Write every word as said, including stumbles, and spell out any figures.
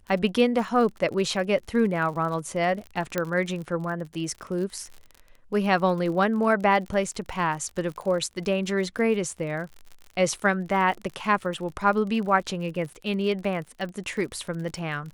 I begin to hope that we shall get through now, Ronald said, after emerging from one of these kloofs. We have only one more bad place to pass, but of course the danger is greatest there, as from that the Kaffirs will probably be watching against any advance of the troops from the town.